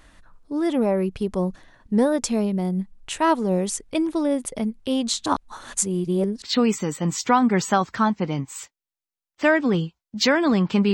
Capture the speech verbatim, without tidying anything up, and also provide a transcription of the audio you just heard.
literary people, military men, travelers, invalids, and aged choices and stronger self-confidence. Thirdly, journaling can be